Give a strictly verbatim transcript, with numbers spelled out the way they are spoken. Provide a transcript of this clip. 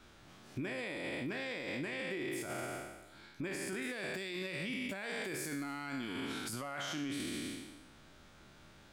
Ne, ne, ne, djeca. Ne striljajte i ne hitajte se na nju s vašim